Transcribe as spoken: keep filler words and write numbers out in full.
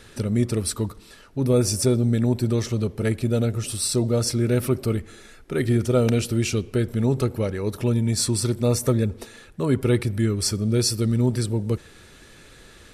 Mitrovskog. U dvadeset sedmoj minuti došlo do prekida nakon što su se ugasili reflektori. Prekid je trajao nešto više od pet minuta, kvar je otklonjen i susret nastavljen. Novi prekid bio je u sedamdesetoj minuti zbog